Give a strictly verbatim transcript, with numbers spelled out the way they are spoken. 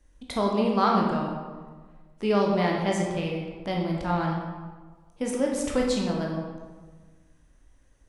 You told me long ago." The old man hesitated, then went on, his lips twitching a little.